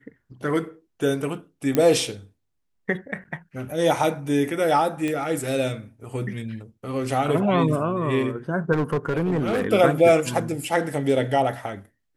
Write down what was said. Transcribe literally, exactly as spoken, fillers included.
انت كنت انت كنت باشا. كان اي حد كده يعدي عايز قلم ياخد منه، ياخد مش اه عارف عايز اه ايه. مش عارف، كانوا مفكرين ال- انت البنك غلبان، مش حد بتاعنا. مش حد كان بيرجع لك حاجه.